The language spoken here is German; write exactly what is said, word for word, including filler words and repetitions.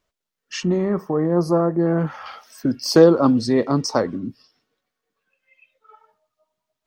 Schneevorhersage für Zell am See anzeigen.